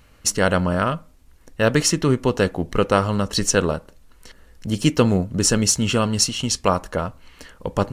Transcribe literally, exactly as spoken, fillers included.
místě Adama já, já bych si tu hypotéku protáhl na třicet let. Díky tomu by se mi snížila měsíční splátka o patnáct